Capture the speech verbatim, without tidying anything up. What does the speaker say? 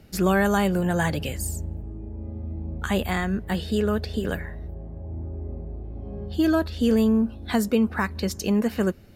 Lorelei Luna Ladiges. I am a Hilot healer. Hilot healing has been practiced in the Philippines